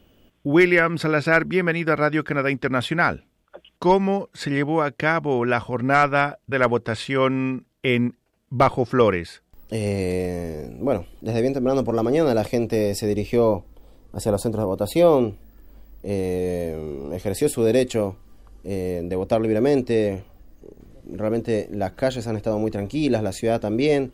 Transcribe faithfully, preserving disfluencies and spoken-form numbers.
William Salazar, bienvenido a Radio Canadá Internacional. ¿Cómo se llevó a cabo la jornada de la votación en Bajo Flores? Eh, bueno, desde bien temprano por la mañana la gente se dirigió hacia los centros de votación, eh, ejerció su derecho eh, de votar libremente. Realmente las calles han estado muy tranquilas, la ciudad también.